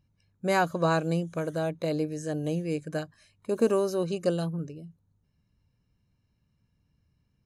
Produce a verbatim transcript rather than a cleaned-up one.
मैं अखबार नहीं पढ़दा, टैलीविज़न नहीं वेखदा, क्योंकि रोज़ ਉਹੀ ਗੱਲਾਂ ਹੁੰਦੀਆਂ।